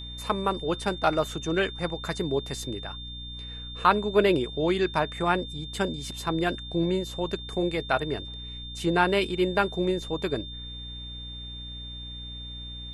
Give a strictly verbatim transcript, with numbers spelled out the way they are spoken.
삼만 오천 달러 수준을 회복하지 못했습니다. 한국은행이 오일 발표한 이천이십삼 년 국민소득 통계에 따르면 지난해 일 인당 국민소득은